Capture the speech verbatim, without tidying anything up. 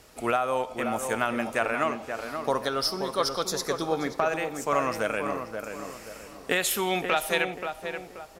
vinculado emocionalmente a Renault, porque los únicos coches que tuvo mi padre fueron los de Renault. Es un placer